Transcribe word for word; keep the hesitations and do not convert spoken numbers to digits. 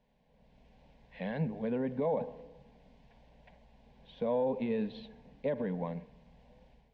and whither it goeth. So is everyone